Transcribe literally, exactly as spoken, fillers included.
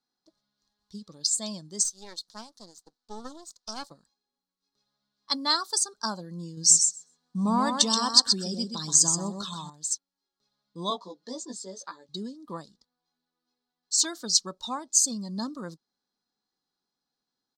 People are saying this year's plankton is the bluest ever. And now for some other news. More, More jobs, jobs created by Zorro Cars. Local businesses are doing great. Surfers report seeing a number of